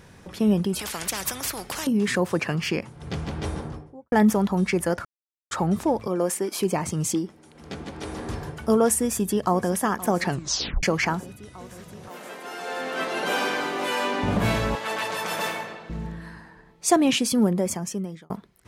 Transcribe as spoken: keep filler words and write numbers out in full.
偏远地区房价增速快于首府城市。乌克兰总统指责重复俄罗斯虚假信息。俄罗斯袭击敖德萨造成受伤。下面是新闻的详细内容。